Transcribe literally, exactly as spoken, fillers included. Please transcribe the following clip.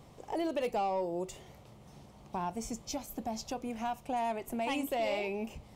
A little bit of gold. Wow, this is just the best job you have, Claire. It's amazing. Thank you.